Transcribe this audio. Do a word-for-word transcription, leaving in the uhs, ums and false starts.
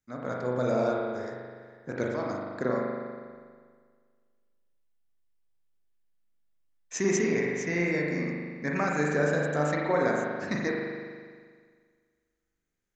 ¿no? Para todo paladar de, de persona, creo. Sí, sigue, sigue aquí. Es más, este, hace- hasta hacen colas.